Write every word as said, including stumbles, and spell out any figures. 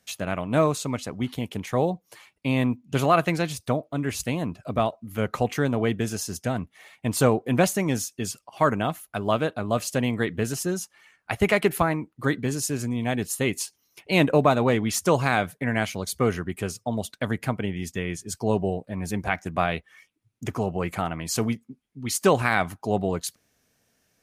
that I don't know, so much that we can't control. And there's a lot of things I just don't understand about the culture and the way business is done. And so investing is is hard enough. I love it. I love studying great businesses. I think I could find great businesses in the United States. And oh, by the way, we still have international exposure because almost every company these days is global and is impacted by the global economy. So we we still have global exposure.